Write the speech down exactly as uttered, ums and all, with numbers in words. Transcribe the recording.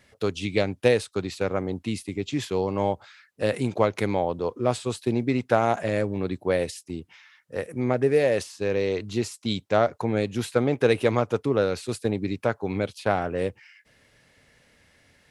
gigantesco di serramentisti che ci sono, eh, in qualche modo. La sostenibilità è uno di questi, eh, ma deve essere gestita, come giustamente l'hai chiamata tu, la sostenibilità commerciale,